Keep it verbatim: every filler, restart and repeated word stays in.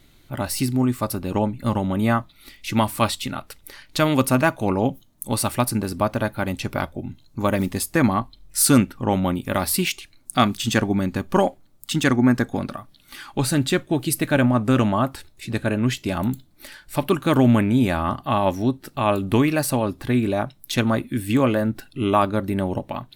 rasismului față de romi în România și m-a fascinat. Ce am învățat de acolo o să aflați în dezbaterea care începe acum. Vă reamintesc tema, sunt românii rasiști? Am cinci argumente pro, cinci argumente contra. O să încep cu o chestie care m-a dărâmat și de care nu știam, faptul că România a avut al doilea sau al treilea cel mai violent lagăr din Europa.